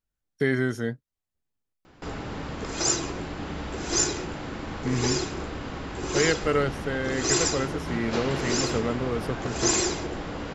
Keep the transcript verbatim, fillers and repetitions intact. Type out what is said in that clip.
Sí, sí, sí. Ujú. Oye, pero este, ¿qué te parece si luego seguimos hablando de eso, Jorge?